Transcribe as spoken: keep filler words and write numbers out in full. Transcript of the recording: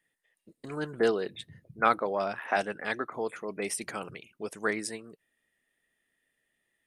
Inland village Nagawa had an agricultural based economy, with raising